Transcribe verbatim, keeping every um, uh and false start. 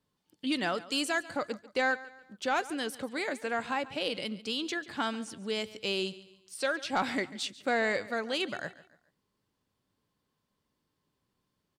You know, these are co- there are jobs in those careers that are high paid, and danger comes with a surcharge for, for labor.